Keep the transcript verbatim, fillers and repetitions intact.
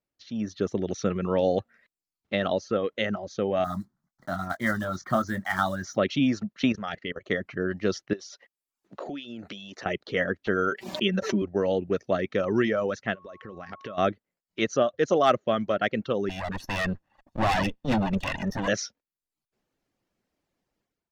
she's just a little cinnamon roll. And also, and also, um, uh, Erino's cousin Alice, like she's she's my favorite character. Just this queen bee type character in the food world with like uh, Rio as kind of like her lapdog. It's a it's a lot of fun, but I can totally understand why you want to get into this.